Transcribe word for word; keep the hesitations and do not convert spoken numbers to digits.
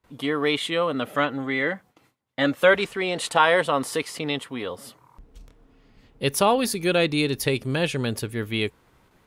gear ratio in the front and rear, and thirty-three inch tires on sixteen inch wheels. It's always a good idea to take measurements of your vehicle.